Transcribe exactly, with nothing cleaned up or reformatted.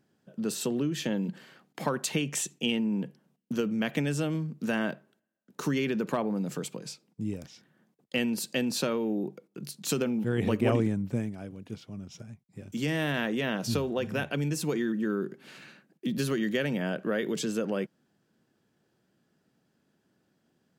the solution partakes in the mechanism that created the problem in the first place. Yes. And and so so then very like, Hegelian you, thing, I would just want to say. Yeah. Yeah, yeah. So mm-hmm. like that, I mean, this is what you're you're this is what you're getting at, right? Which is that like